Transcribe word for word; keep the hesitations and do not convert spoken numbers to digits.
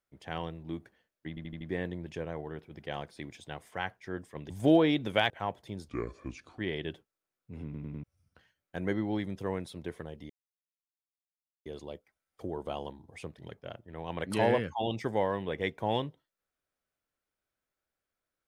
Talon, Luke rebanding the Jedi Order through the galaxy, which is now fractured from the void the vac Palpatine's death has created. Mm-hmm. And maybe we'll even throw in some different ideas, like Tor Valum or something like that. You know, I'm going to call yeah, up yeah. Colin Trevorrow, like, hey, Colin,